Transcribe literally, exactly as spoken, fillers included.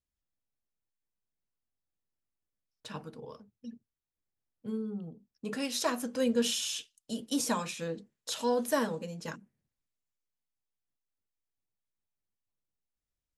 差不多。嗯，你可以下次炖一个十一一小时，超赞！我跟你讲，